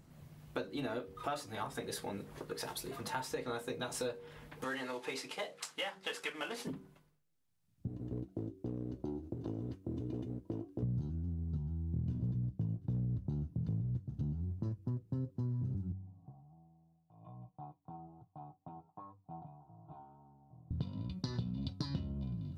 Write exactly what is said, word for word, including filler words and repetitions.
But, you know, personally, I think this one looks absolutely fantastic, and I think that's a brilliant little piece of kit. Yeah, let's give them a listen.